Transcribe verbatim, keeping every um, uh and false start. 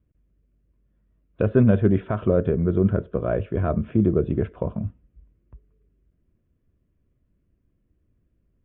Das sind natürlich Fachleute im Gesundheitsbereich. Wir haben viel über sie gesprochen.